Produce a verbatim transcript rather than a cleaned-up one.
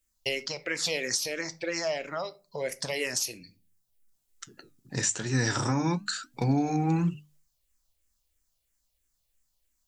Eh, ¿qué prefieres, ser estrella de rock o estrella de cine? ¿Estrella de rock o